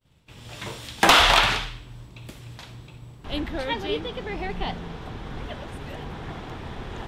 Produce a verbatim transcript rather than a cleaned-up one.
Encouraging. What do you think of her haircut? I think it looks good.